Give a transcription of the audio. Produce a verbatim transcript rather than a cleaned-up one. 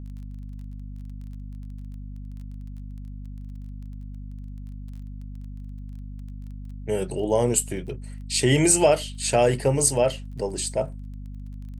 Evet, olağanüstüydü. Şeyimiz var, şahikamız var dalışta.